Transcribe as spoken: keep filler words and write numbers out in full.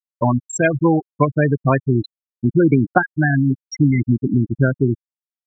on several crossover titles, including Batman, Teenage Mutant Ninja Turtles,